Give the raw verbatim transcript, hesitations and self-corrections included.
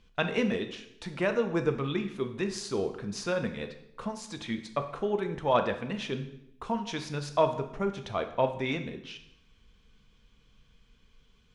An image, together with a belief of this sort concerning it, constitutes, according to our definition, consciousness of the prototype of the image.